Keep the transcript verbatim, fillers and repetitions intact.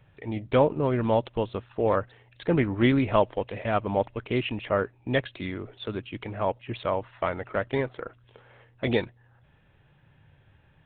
and you don't know your multiples of four, it's going to be really helpful to have a multiplication chart next to you so that you can help yourself find the correct answer. Again,